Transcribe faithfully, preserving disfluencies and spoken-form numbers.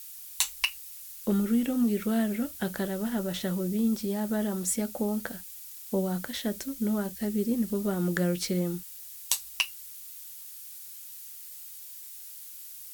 Omurwaire omwirwariro akaraba aha bashaho bingi yaaba aramusya konka, owakashatu n'owakabiri nibo baamugarukiremu.